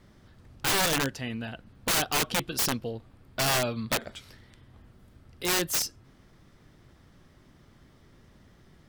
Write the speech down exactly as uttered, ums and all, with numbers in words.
I'll entertain that, but I'll keep it simple. Um, I gotcha. It's